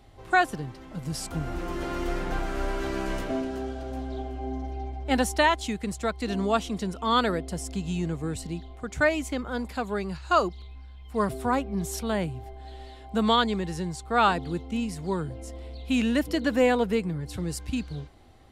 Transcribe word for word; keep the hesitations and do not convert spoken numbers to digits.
president of the school. And a statue constructed in Washington's honor at Tuskegee University portrays him uncovering hope for a frightened slave. The monument is inscribed with these words: "He lifted the veil of ignorance from his people